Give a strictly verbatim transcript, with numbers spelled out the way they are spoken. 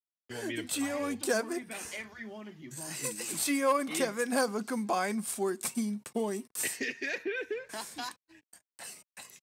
Gio and Kevin. About every one of you. Gio and yeah. Kevin have a combined fourteen points.